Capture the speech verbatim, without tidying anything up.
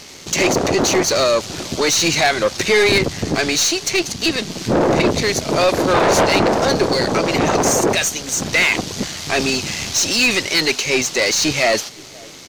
takes pictures of when she's having her period. I mean, she takes even pictures of her stank underwear. I mean, how disgusting is that? I mean, she even indicates that she has